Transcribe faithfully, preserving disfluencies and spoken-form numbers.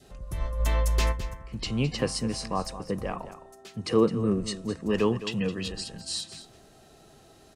Continue testing the slots with a dowel until it moves with little to no resistance.